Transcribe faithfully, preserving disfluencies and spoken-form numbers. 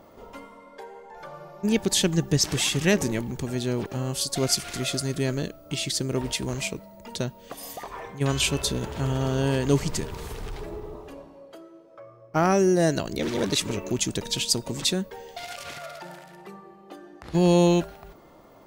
niepotrzebne bezpośrednio, bym powiedział, w sytuacji, w której się znajdujemy, jeśli chcemy robić one-shot, te, nie one-shoty, no-hity. Ale no, nie, nie będę się może kłócił tak też całkowicie, bo